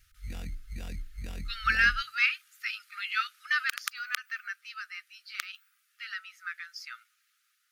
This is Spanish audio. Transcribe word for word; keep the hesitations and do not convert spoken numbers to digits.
Como lado B, se incluyó una versión alternativa de D J de la misma canción.